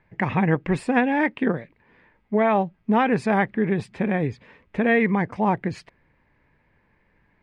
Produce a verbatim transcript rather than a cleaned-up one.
one hundred percent accurate. Well, not as accurate as today's. Today, my clock is